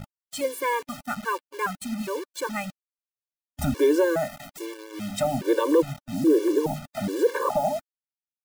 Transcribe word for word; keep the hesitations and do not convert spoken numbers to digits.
chuyên gia tội phạm học Đào Trung Hiếu cho hay. Thực tế ra thì trong một cái đám đông người bị lừa rất khó